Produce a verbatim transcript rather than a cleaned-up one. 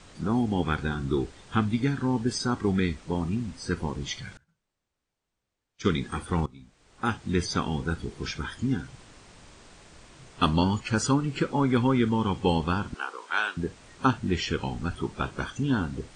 نام آوردند و همدیگر را به صبر و مهربانی سفارش کردند. چون این افرادی اهل سعادت و خوشبختی اند. اما کسانی که آیه های ما را باور ندارند اهل شقامت و بدبختی اند